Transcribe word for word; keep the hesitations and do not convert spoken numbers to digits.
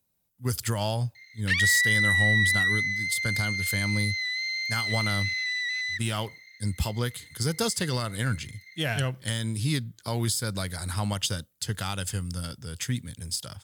withdrawal, you know, just stay in their homes, not really spend time with their family, not want to be out in public, because that does take a lot of energy. Yeah. Yep. And he had always said like on how much that took out of him, the the treatment and stuff.